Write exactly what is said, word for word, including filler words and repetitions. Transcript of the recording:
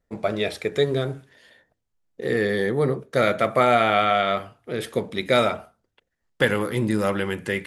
compañías que tengan. Eh, bueno, cada etapa es complicada, pero indudablemente hay